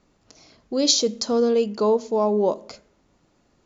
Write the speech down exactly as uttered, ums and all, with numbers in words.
We should totally go for a walk.